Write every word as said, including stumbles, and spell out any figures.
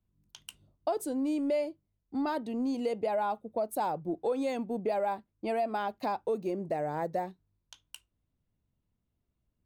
Otu n'ime mmadụ niile bịara akwụkwọ taa bụ onye mbụ bịara nyere m aka oge m dara ada.